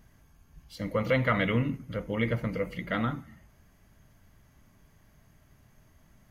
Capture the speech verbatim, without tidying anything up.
Se encuentra en Camerún, República Centroafricana,